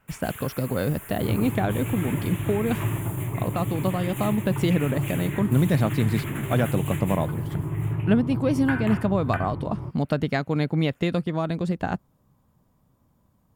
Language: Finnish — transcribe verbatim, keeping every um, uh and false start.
sitä, että koska joku öyhettäjäjengi käy niin mun kimppuun ja alkaa tuutata jotain, mutta siihen on ehkä niin kuin... No miten sä oot siihen siis ajatellut kautta varautunut sen? No niin kuin ei siinä oikein ehkä voi varautua, mutta ikään kuin, niin kuin miettii toki vaan niin kuin sitä, että